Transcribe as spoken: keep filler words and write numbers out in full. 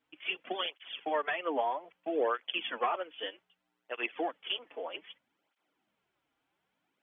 Two points for Magnalong for Keisha Robinson. That'll be fourteen points.